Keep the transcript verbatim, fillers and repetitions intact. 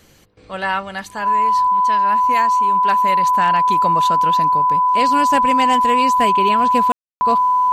Hola, buenas tardes, muchas gracias y un placer estar aquí con vosotros en COPE. Es nuestra primera entrevista y queríamos que fuera un poco